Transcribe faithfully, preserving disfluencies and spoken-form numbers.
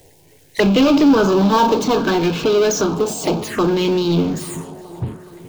The building was inhabited by the Thavers of this sect for many years.